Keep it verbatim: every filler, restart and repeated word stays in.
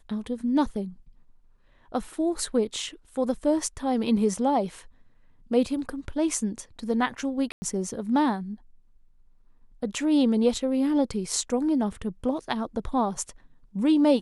out of nothing. A force which, for the first time in his life, made him complacent to the natural weaknesses of man. A dream and yet a reality strong enough to blot out the past, remake